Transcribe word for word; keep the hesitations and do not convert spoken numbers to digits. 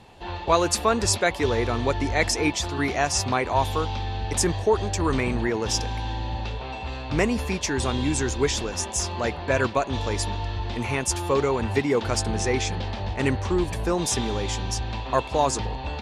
While it's fun to speculate on what the X H three S might offer, it's important to remain realistic. Many features on users' wish lists, like better button placement, enhanced photo and video customization, and improved film simulations, are plausible.